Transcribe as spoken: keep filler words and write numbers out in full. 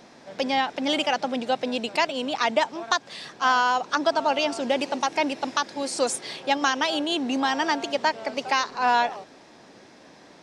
penyelidikan ataupun juga penyidikan ini ada empat uh, anggota Polri yang sudah ditempatkan di tempat khusus, yang mana ini di mana nanti kita ketika uh,